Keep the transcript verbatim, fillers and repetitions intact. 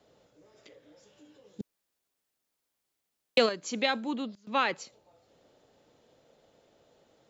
делать, тебя будут звать.